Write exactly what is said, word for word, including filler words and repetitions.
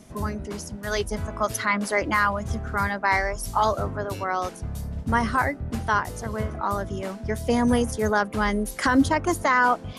going through some really difficult times right now with the coronavirus all over the world. My heart and thoughts are with all of you, your families, your loved ones. Come check us out